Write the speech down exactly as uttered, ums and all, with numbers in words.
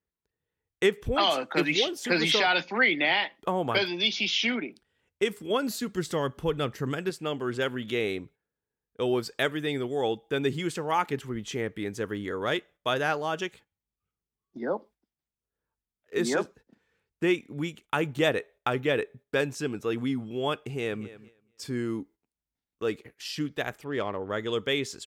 If points, oh, because he, superstar, he shot a three, Nat. Oh my! Because at least he's shooting. If one superstar putting up tremendous numbers every game, it was everything in the world, then the Houston Rockets would be champions every year, right? By that logic. Yep. It's yep. Just, they we I get it. I get it. Ben Simmons, like we want him, him to like shoot that three on a regular basis.